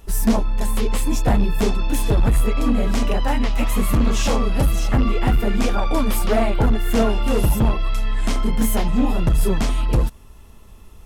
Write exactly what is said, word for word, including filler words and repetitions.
Smoke, das hier ist nicht dein Niveau, du bist der Wackste in der Liga, deine Texte sind nur Show, du hörst dich an wie ein Verlierer, ohne Swag, ohne Flow, yo Smoke, du bist ein Hurensohn, yo.